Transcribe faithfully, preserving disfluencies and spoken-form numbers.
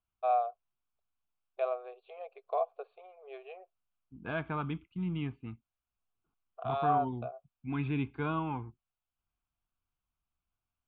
A, aquela verdinha que corta assim, miudinho? É aquela bem pequenininha assim. Uma Ah, for... tá. manjericão.